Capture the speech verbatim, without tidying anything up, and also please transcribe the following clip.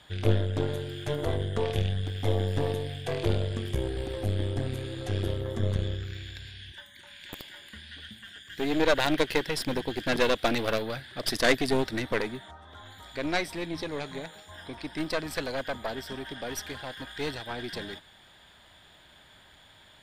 तो ये मेरा धान का खेत है, इसमें देखो कितना ज़्यादा पानी भरा हुआ है। अब सिंचाई की जरूरत नहीं पड़ेगी। गन्ना इसलिए नीचे लुढ़क गया क्योंकि तीन चार दिन से लगातार बारिश हो रही थी। बारिश के साथ में तेज़ हवाएं भी चल रही थी।